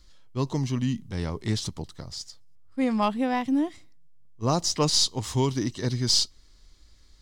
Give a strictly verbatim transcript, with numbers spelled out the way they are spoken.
Welkom Julie bij jouw eerste podcast. Goedemorgen Werner. Laatst las of hoorde ik ergens